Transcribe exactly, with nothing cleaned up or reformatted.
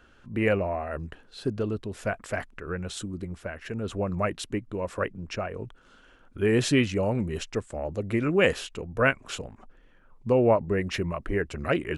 "Be alarmed," said the little fat factor in a soothing fashion, as one might speak to a frightened child. "This is young Mister Fothergill West of Branksome, though what brings him up here tonight is